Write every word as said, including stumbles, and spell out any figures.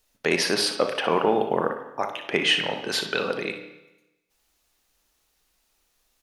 basis of total or occupational disability.